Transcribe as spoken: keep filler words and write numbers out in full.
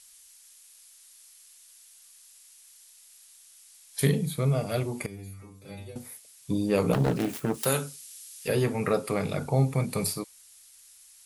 Sí, suena a algo que disfrutaría. Y hablando de disfrutar, ya llevo un rato en la compu, entonces